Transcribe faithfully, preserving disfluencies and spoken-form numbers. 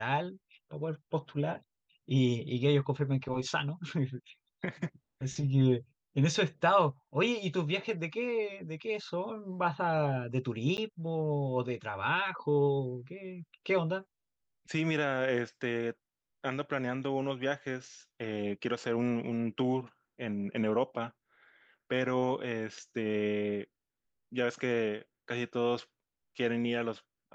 para poder postular y, y que ellos confirmen que voy sano. Así que en eso he estado. Oye, ¿y tus viajes de qué, de qué son? ¿Vas a, de turismo o de trabajo? ¿Qué, qué onda? Sí, mira, este, ando planeando unos viajes, eh, quiero hacer un, un tour en, en Europa, pero este, ya ves que casi todos quieren ir a los,